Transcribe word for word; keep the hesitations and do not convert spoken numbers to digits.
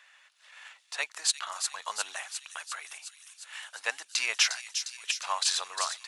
Take this pathway on the left, I pray thee, and then the deer track, which passes on the right.